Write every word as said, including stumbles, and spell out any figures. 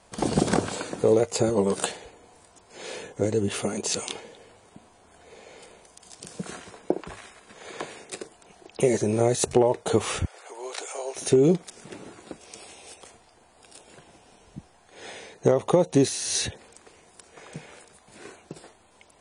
So let's have a look. Where do we find some? Here's a nice block of water holes too. Now of course this